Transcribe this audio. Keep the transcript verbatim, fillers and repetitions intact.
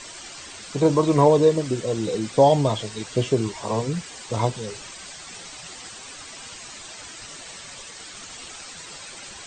فكرة برضو ان هو دايما بيبقى ال- الطعم عشان يقفشوا الحرامي. ضحكني أوي.